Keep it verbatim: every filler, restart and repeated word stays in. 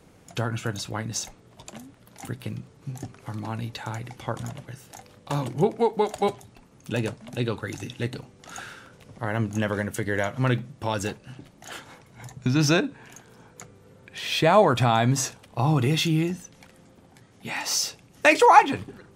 Darkness, redness, whiteness. Freaking Armani tie to partner with. Oh, whoop, whoop, whoop, whoop. Lego. Lego crazy. Lego. Alright, I'm never going to figure it out. I'm going to pause it. Is this it? Shower times. Oh, there she is. Yes. Thanks for watching.